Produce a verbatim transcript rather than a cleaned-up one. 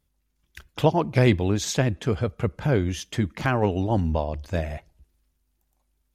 Clark Gable is said to have proposed to Carole Lombard there.